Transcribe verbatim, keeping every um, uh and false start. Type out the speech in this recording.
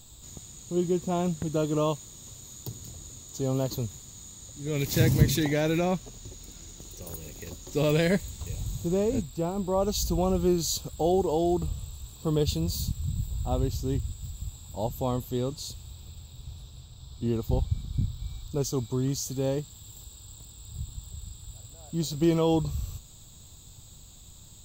We had a good time. We dug it all. See you on the next one. You want to check, make sure you got it all? It's all there, kid. It's all there? Yeah. Today, John brought us to one of his old, old permissions. Obviously, all farm fields. Beautiful. Nice little breeze today. Used to be an old